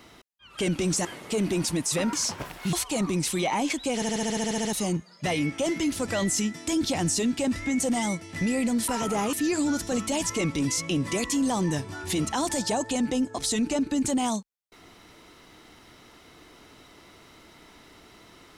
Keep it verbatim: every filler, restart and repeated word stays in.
Campings, campings met zwembad of campings voor je eigen caravan. Bij een campingvakantie denk je aan suncamp punt n l. Meer dan paradijs, vierhonderd kwaliteitscampings in dertien landen. Vind altijd jouw camping op suncamp punt n l.